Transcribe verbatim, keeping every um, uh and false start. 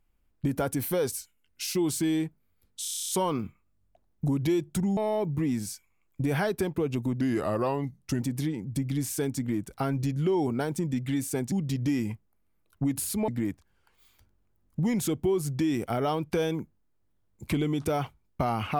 the thirty-first show say sun go dey through all breeze. The high temperature go dey around twenty-three degrees centigrade and the low nineteen degrees centigrade the day with small grade. Wind suppose dey around ten kilometers per hour.